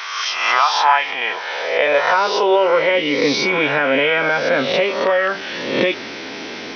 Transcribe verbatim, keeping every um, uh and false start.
Yes, I do. In the console overhead, you can see we have an A M F M tape player. Take